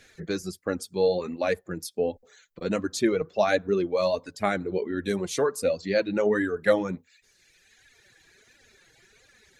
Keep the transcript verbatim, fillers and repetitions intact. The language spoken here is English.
business principle and life principle. But number two, it applied really well at the time to what we were doing with short sales. You had to know where you were going